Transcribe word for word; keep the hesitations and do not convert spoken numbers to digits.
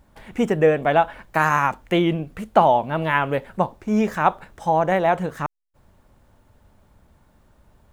พี่จะเดินไปแล้วกราบตีนพี่ต่องามๆเลยบอกพี่ครับพอได้แล้วเถอะครับ